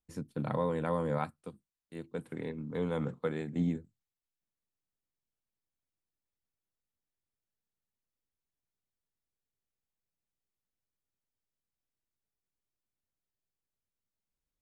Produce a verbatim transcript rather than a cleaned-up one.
excepto el agua, con el agua me basto. Y encuentro que es una de las mejores líquidos.